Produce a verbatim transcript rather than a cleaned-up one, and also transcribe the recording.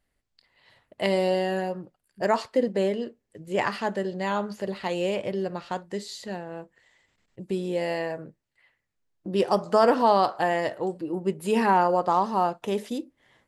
آم، راحة البال دي أحد النعم في الحياة اللي محدش آه، بي آه، بيقدرها، آه، وب- وبيديها وضعها كافي.